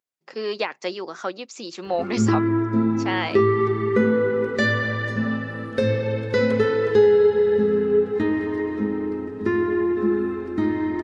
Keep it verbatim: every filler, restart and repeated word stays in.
คืออยากจะอยู่กับเขา ยีบสี่ ชั่วโมง ด้วยซ้ำ ใช่